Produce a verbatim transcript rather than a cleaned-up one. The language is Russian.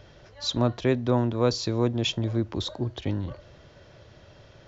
смотреть дом два сегодняшний выпуск утренний